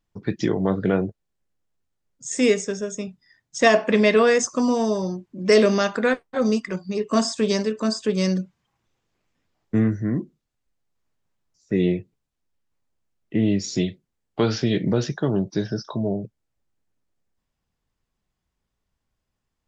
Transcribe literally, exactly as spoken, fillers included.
objetivo más grande. Sí, eso es así. O sea, primero es como de lo macro a lo micro, ir construyendo, ir construyendo. Ujú, sí, y sí, pues sí, básicamente ese es como